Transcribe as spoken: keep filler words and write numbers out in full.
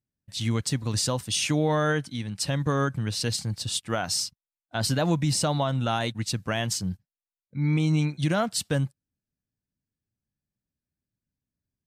You are typically self-assured, even-tempered, and resistant to stress. Uh, so that would be someone like Richard Branson, meaning you don't spend